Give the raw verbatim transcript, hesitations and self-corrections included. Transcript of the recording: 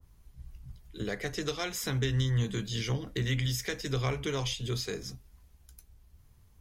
La cathédrale Saint-Bénigne de Dijon est l'église cathédrale de l'archidiocèse.